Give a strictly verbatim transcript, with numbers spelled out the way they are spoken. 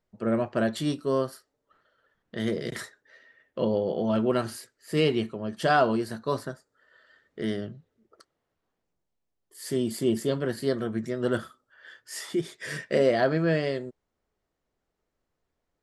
programas para chicos, eh, o, o algunas series como El Chavo y esas cosas. Eh, sí, sí, siempre siguen repitiéndolo. Sí, eh, a mí me,